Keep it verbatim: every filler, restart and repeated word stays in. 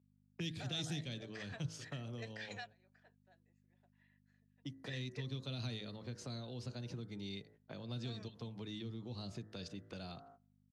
正解、大正解でございました。あの正解ならよかったんですが。一回東京から、はい、あのお客さん大阪に来た時に、はい、同じように道頓堀夜ご飯接待していったら、